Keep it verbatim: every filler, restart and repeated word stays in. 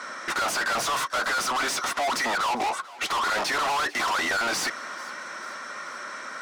И в конце концов оказывались в паутине долгов, что гарантировало их лояльность